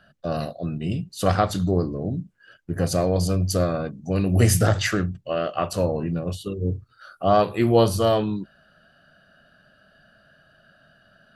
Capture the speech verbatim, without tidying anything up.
uh, on me. So I had to go alone because I wasn't uh, going to waste that trip uh, at all, you know. So uh, it was um